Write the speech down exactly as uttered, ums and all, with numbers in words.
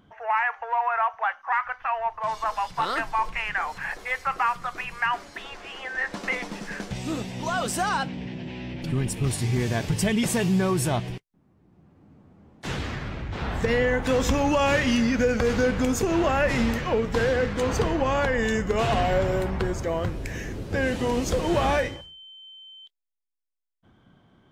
Before I blow it up like Krakatoa blows up a fucking huh? volcano. It's about to be Mount Fiji in this bitch. Blows up? You weren't supposed to hear that. Pretend he said nose up. There goes Hawaii, there, there goes Hawaii, oh there goes Hawaii, the island is gone. There goes Hawaii.